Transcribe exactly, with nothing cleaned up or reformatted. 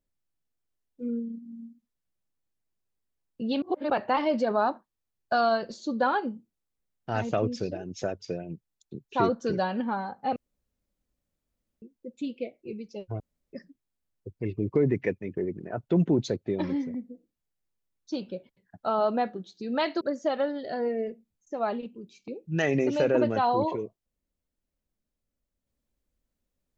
हम्म, ये मुझे पता है जवाब। अ, सुदान। हाँ, आई south think so. Sudan, south Sudan. ठीक साउथ ठीक। सुदान, हाँ। अ, तो ठीक है, ये भी चल। हाँ, बिल्कुल कोई दिक्कत नहीं, कोई दिक्कत नहीं, अब तुम पूछ सकती हो मुझसे। ठीक है। अ, मैं पूछती हूँ, मैं तो सरल अ, सवाल ही पूछती हूँ। नहीं नहीं, तो मेरे को सरल मत बताओ। पूछो।